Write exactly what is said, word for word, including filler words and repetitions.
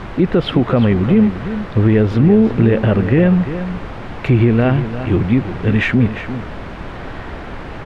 התאספו כמה יהודים ויזמו לארגן קהילה יהודית רשמית.